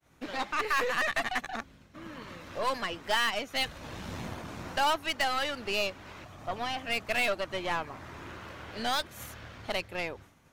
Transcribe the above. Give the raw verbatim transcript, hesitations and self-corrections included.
Oh my God, ese Tofi te doy un diez. ¿Cómo es? Recreo que te llama. Nox Recreo.